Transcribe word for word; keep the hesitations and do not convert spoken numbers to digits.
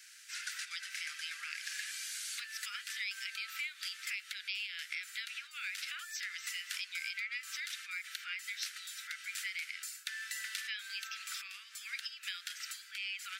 before the family arrives. When sponsoring a new family, type Donea M W R Child Services in your internet search bar to find their school's representative. Families can call or email the school liaison